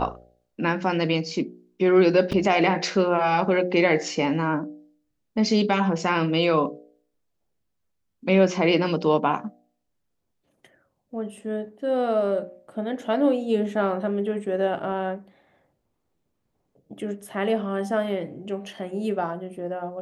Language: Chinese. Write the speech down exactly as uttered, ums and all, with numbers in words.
男方那边去，比如有的陪嫁一辆车啊，或者给点儿钱呐、但是一般好像没有没有彩礼那么多吧。我觉得可能传统意义上，他们就觉得啊，就是彩礼好像像一种诚意吧，就觉得我